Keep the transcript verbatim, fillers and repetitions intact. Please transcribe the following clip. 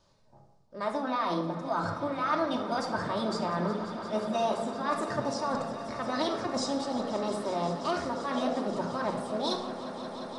מה זה אולי? בטוח. כולנו נפגוש בחיים שלנו, וזה סיטואציות חדשות, חדרים חדשים שניכנס אליהם. איך נוכל להיות בביטחון עצמי?